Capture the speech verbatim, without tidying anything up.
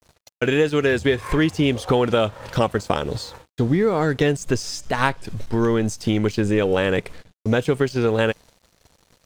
But it is what it is. We have three teams going to the conference finals. So we are against the stacked Bruins team, which is the Atlantic. Metro versus Atlantic.